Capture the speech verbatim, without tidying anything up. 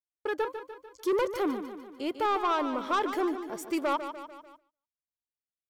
किमर्थम् एतावान् महार्घम् अस्ति वा?